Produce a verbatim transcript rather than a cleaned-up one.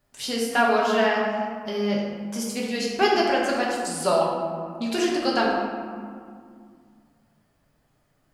się stało, że y, ty stwierdziłeś, będę pracować w zoo. Niektórzy tylko tam